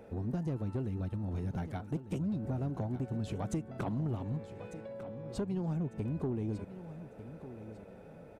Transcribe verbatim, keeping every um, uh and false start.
唔單止係為咗你，為咗我，為咗大家，你竟然夠膽講啲咁嘅説話，即係咁諗，所以變咗我喺度警告你嘅。